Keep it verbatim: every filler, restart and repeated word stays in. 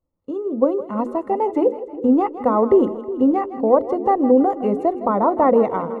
ᱤᱧ ᱵᱟᱹᱧ ᱟᱸᱥ ᱟᱠᱟᱱᱟ ᱡᱮ ᱤᱧᱟᱹᱜ ᱠᱟᱹᱣᱰᱤ ᱤᱧᱟᱹᱜ ᱠᱚᱨ ᱪᱮᱛᱟᱱ ᱱᱩᱱᱟᱹᱜ ᱮᱥᱮᱨ ᱯᱟᱲᱟᱣ ᱫᱟᱲᱮᱭᱟᱜᱼᱟ ᱾